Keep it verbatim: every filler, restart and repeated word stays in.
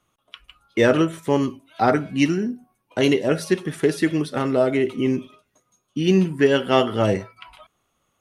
Earl von Argyll eine erste Befestigungsanlage in Inverarey.